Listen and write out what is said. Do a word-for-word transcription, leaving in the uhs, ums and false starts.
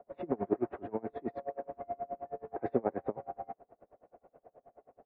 시기 모드를 조정할 수 있습니다. 다시 말해서